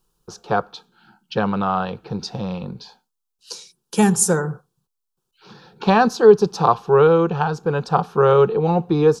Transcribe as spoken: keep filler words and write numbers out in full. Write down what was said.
has kept Gemini contained. Cancer. Cancer, it's a tough road, has been a tough road. It won't be as